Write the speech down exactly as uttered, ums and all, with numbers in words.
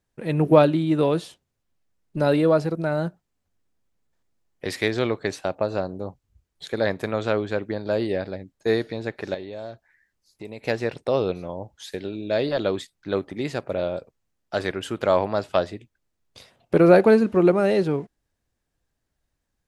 En Wall-E dos nadie va a hacer nada. Es que eso es lo que está pasando. Es que la gente no sabe usar bien la I A. La gente piensa que la I A tiene que hacer todo, ¿no? Usted la I A la, us- la utiliza para hacer su trabajo más fácil. Pero ¿sabe cuál es el problema de eso?